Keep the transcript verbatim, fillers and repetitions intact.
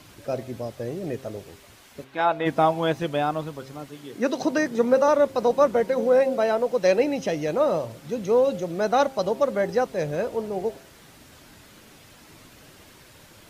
सरकार की बात है ये नेता लोगों की। तो क्या नेताओं को ऐसे बयानों से बचना चाहिए? ये तो खुद एक जिम्मेदार पदों पर बैठे हुए हैं, इन बयानों को देना ही नहीं चाहिए ना। जो जो जिम्मेदार पदों पर बैठ जाते हैं उन लोगों